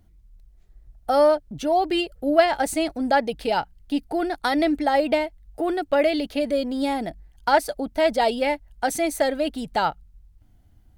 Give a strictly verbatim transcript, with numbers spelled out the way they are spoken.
अ जो बी उ'ऐ असें उं'दा दिक्खेआ कि कु'न अनइम्पलायड ऐ कु'न पढ़े लिखे दे निं हैन अस उत्थै जाइयै असें सर्वे कीता।